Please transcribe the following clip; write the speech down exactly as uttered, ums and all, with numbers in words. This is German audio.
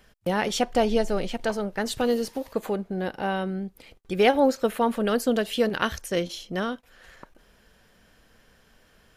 Ja, ich habe da hier so, ich habe da so ein ganz spannendes Buch gefunden, ne? Ähm, die Währungsreform von neunzehnhundertvierundachtzig, ne?